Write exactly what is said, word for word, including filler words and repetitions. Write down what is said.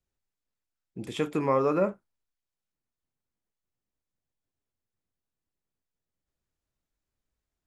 انت شفت الموضوع ده؟